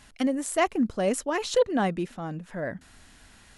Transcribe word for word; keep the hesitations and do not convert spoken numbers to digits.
And in the second place, why shouldn't I be fond of her?